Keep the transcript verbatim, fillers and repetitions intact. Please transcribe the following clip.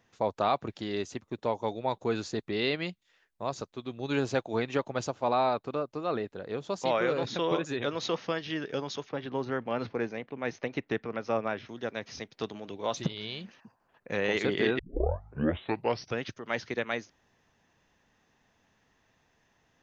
faltar, porque sempre que eu toco alguma coisa do C P M, nossa, todo mundo já sai correndo e já começa a falar toda, toda a letra. Eu sou assim, Ó, por, eu não por sou, eu não exemplo. sou fã de, eu não sou fã de Los Hermanos, por exemplo, mas tem que ter pelo menos a Ana Júlia, né, que sempre todo mundo gosta. Sim, com É, eu, eu- certeza. eu gosto bastante, por mais que ele é mais